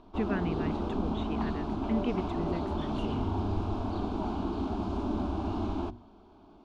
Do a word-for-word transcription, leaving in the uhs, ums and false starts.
Giovanni light a torch, he added, and give it to His Excellency.